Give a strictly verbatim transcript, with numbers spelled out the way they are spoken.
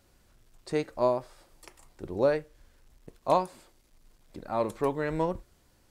take off the delay, off, get out of program mode,